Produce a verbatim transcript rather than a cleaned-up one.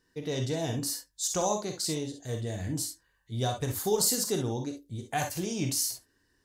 agents, stock exchange agents या फिर forces के लोग, एथलीट्स